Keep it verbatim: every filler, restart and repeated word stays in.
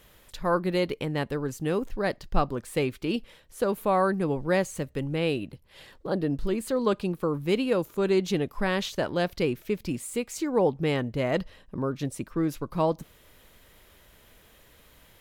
targeted and that there was no threat to public safety. So far, no arrests have been made. London police are looking for video footage in a crash that left a fifty-six-year-old man dead. Emergency crews were called to